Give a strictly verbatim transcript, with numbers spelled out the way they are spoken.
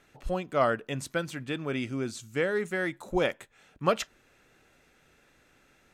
point guard in Spencer Dinwiddie, who is very, very quick, much